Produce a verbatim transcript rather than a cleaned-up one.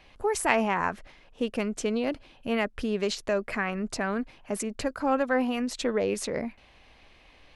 "Of course I have," he continued, in a peevish though kind tone, as he took hold of her hands to raise her.